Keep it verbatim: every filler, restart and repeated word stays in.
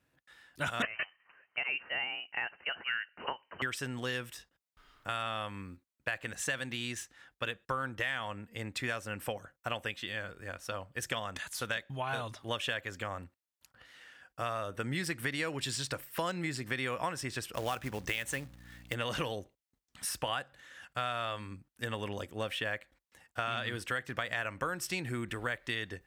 Uh, Pearson lived um, back in the seventies, but it burned down in two thousand four. I don't think she, yeah, yeah so it's gone. That's so that wild. Love Shack is gone. Uh, the music video, which is just a fun music video. Honestly, it's just a lot of people dancing in a little spot, um, in a little like Love Shack. Uh, mm-hmm. It was directed by Adam Bernstein, who directed